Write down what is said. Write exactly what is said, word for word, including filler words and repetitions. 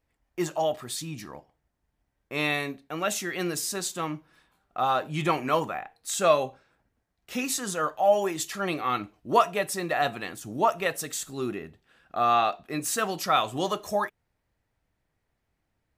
is all procedural. And unless you're in the system, uh, you don't know that. So cases are always turning on what gets into evidence, what gets excluded. Uh, in civil trials, will the court